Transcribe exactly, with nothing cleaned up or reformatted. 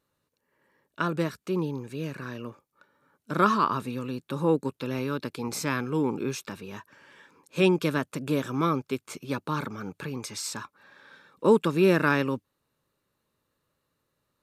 Albertinin vierailu. Raha-avioliitto houkuttelee joitakin Saint-Lou'n ystäviä. Henkevät Germantit ja Parman prinsessa. Outo vierailu